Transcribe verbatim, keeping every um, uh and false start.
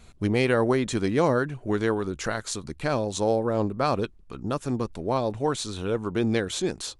We made our way to the yard, where there were the tracks of the cows all round about it, but nothing but the wild horses had ever been there since.